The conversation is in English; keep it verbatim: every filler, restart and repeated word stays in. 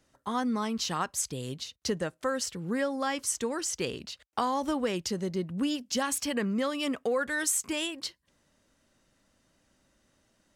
online shop stage to the first real-life store stage, all the way to the did we just hit a million orders stage?